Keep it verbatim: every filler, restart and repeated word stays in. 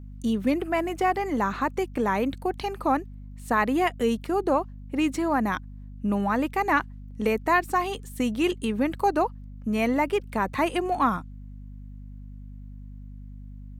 Event manager ᱨᱮᱱ ᱞᱟᱦᱟᱛᱮ ᱠᱞᱟᱭᱮᱱᱴ ᱠᱚ ᱴᱷᱮᱱ ᱠᱷᱚᱱ ᱥᱟᱹᱨᱤᱭᱟᱜ ᱟᱹᱭᱠᱟᱹᱣ ᱫᱚ ᱨᱤᱡᱷᱟᱹᱣᱟᱱᱟᱜ ᱾ ᱱᱚᱶᱟ ᱞᱮᱠᱟᱱᱟᱜ ᱞᱮᱛᱟᱲ ᱥᱟᱹᱦᱤᱡ ᱥᱤᱜᱤᱞ ᱤᱵᱷᱮᱱᱴ ᱠᱚᱫᱚ ᱧᱮᱞ ᱞᱟᱹᱜᱤᱫ ᱠᱟᱛᱷᱟᱭ ᱮᱢᱚᱜᱼᱟ ᱾